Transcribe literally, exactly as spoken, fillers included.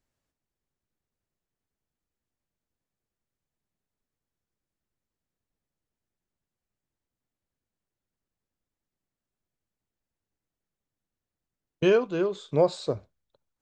Meu Deus, nossa.